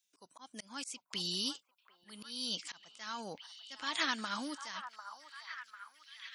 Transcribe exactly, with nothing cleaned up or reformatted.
กบออบหนึ่งร้อยสิบปีมื้อนี้ข้าพเจ้าจะพาทานมาฮู้จัก